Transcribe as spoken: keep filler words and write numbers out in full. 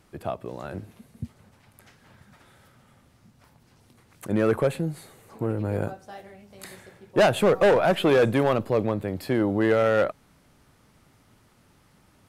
the top of the line. Any other questions? Where am I at? Website or anything, just if people yeah, sure. Oh, actually, I do want to plug one thing too. We are